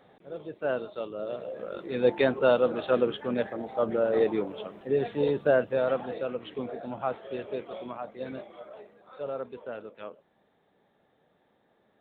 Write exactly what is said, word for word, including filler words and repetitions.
ربي يسهل ان شاء الله. اذا كان سهل ربي ان شاء الله باش تكون اخر مقابله هي اليوم ان شاء الله. اذا شيء سهل فيها ربي ان شاء الله باش تكون في طموحات سياسيه وطموحاتي انا ان شاء الله ربي يسهل.